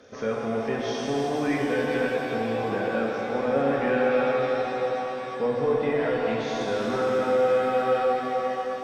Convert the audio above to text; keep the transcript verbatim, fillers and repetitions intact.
فَخُفِ الصُّورِ فَتَأْتُونَ أَفْوَاجًا وَفُتِحَتِ السَّمَاءُ